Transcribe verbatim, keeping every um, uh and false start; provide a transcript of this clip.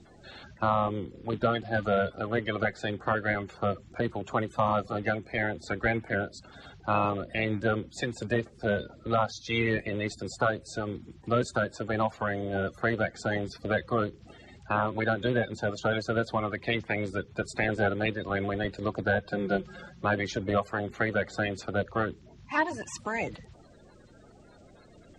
Um, we don't have a, a regular vaccine program for people twenty-five, uh, young parents or grandparents. Um, and um, since the death uh, last year in the eastern states, um, those states have been offering uh, free vaccines for that group. Uh, we don't do that in South Australia, so that's one of the key things that, that stands out immediately, and we need to look at that and uh, maybe should be offering free vaccines for that group. How does it spread?